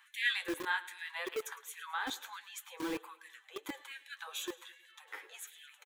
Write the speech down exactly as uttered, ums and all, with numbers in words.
htjeli da znate o energetskom siromaštvu, niste imali koga da pitate, pa došao je trenutak. Izvolite.